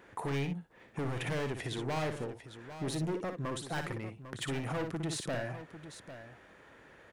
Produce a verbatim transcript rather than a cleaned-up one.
The Queen, who had heard of his arrival, was in the utmost agony between hope and despair.